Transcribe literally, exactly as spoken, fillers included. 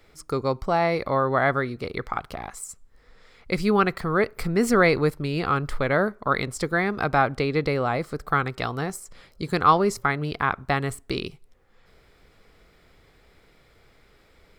Google Play, or wherever you get your podcasts. If you want to com- commiserate with me on Twitter or Instagram about day-to-day life with chronic illness, you can always find me at BennisB.